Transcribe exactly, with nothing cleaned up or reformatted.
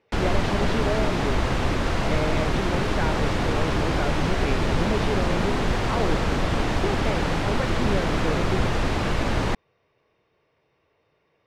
E elas vão girando é, de montadas, de montadas no meio, uma girando a outra. E eu tenho uma criança,